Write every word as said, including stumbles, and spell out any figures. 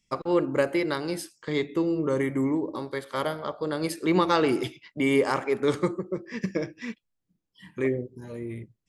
Aku berarti nangis kehitung dari dulu sampai sekarang aku nangis lima kali di arc itu. Lima kali.